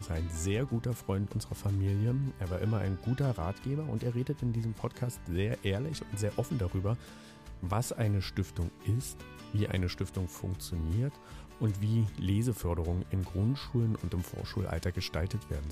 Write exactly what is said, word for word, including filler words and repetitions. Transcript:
ist ein sehr guter Freund unserer Familie. Er war immer ein guter Ratgeber und er redet in diesem Podcast sehr ehrlich und sehr offen darüber, was eine Stiftung ist, wie eine Stiftung funktioniert und wie Leseförderung in Grundschulen und im Vorschulalter gestaltet werden